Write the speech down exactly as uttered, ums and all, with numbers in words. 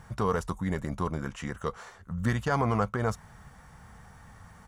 Resto qui nei dintorni del circo. Vi richiamo non appena